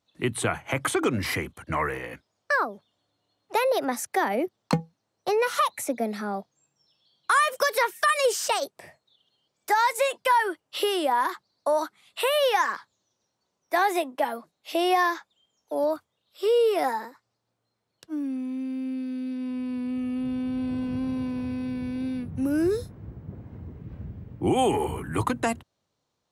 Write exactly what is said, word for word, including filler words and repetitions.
It's a hexagon shape, Norrie. Oh, then it must go in the hexagon hole. I've got a funny shape. Does it go here or here? Does it go here or here? Mm. Ooh, look at that